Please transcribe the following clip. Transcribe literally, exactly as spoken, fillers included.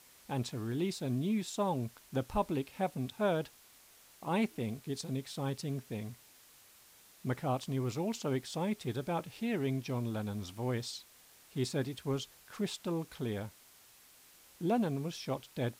and to release a new song the public haven't heard, I think it's an exciting thing. McCartney was also excited about hearing John Lennon's voice. He said it was crystal clear. Lennon was shot dead